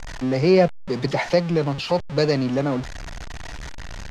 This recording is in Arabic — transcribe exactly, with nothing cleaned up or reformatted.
اللي هي بتحتاج لنشاط بدني اللي انا قلت